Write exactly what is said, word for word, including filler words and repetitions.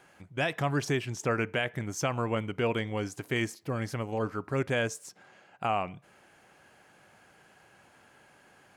That conversation started back in the summer when the building was defaced during some of the larger protests. Um,